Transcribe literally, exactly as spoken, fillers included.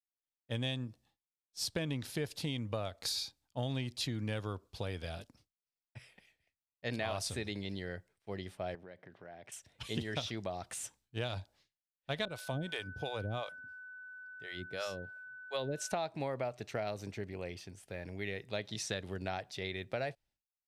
and then spending fifteen bucks only to never play that. And now awesome. It's sitting in your forty-five record racks in yeah. your shoebox. Yeah. I got to find it and pull it out. There you go. Well, let's talk more about the trials and tribulations then. We, like you said, we're not jaded, but I